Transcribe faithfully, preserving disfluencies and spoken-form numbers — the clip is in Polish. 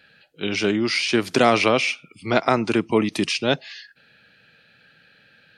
że już się wdrażasz w meandry polityczne,